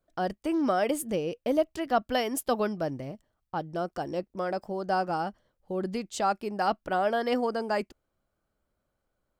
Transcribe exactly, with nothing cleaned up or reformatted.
Earthing ಮಾಡಿಸ್ದೇ electric appliances ತಗೊಂಡ್ಬಂದೆ, ಅದ್ನ connect ಮಾಡಕ್ ಹೋದಾಗ ಹೊಡ್ದಿದ್ ಶಾಕಿಂದ ಪ್ರಾಣನೇ ಹೋದಂಗಾಯ್ತು.